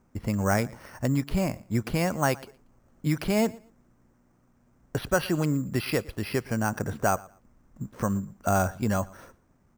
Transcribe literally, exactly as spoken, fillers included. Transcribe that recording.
anything, right? And you can't. You can't, like, you can't, especially when the ships, the ships are not going to stop from, uh, you know,